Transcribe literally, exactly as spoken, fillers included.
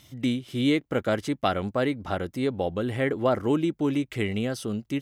D ही एक प्रकारची पारंपारीक भारतीय बॉबलहेड वा रोली पोली खेळणीं आसून ती